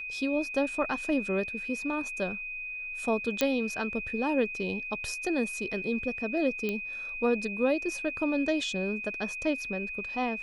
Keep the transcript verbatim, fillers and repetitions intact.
He was therefore a favorite with his master, for to James unpopularity, obstinacy, and implacability were the greatest recommendations that a statesman could have.